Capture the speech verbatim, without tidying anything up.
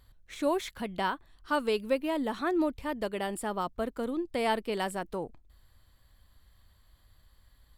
शोषखड्डा हा वेगवेगळ्या लहान मोठ्या दगडांचा वापर करून तयार केला जातो.